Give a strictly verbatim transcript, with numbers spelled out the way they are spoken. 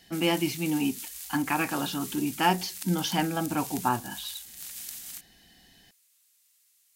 també ha disminuït, encara que les autoritats no semblen preocupades.